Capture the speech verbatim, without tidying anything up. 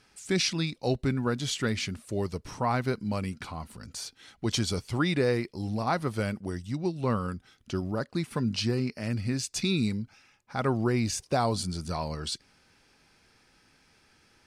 officially open registration for the Private Money Conference, which is a three-day live event where you will learn directly from Jay and his team how to raise thousands of dollars.